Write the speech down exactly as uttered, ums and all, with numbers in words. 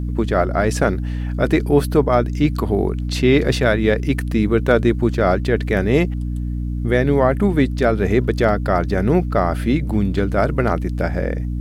ਭੂਚਾਲ ਆਏ ਸਨ ਅਤੇ ਉਸ ਤੋਂ ਬਾਅਦ ਇੱਕ ਹੋਰ ਛੇ ਅਸ਼ਾਰੀਆ ਇੱਕ ਤੀਬਰਤਾ ਦੇ ਭੂਚਾਲ ਝਟਕਿਆਂ ਨੇ ਵੈਨੂਆਟੂ ਵਿੱਚ ਚੱਲ ਰਹੇ ਬਚਾਅ ਕਾਰਜਾਂ ਨੂੰ ਕਾਫੀ ਗੁੰਝਲਦਾਰ ਬਣਾ ਦਿੱਤਾ ਹੈ।